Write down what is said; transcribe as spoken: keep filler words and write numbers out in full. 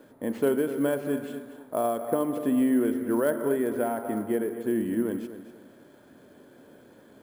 And so this message uh, comes to you as directly as I can get it to you. And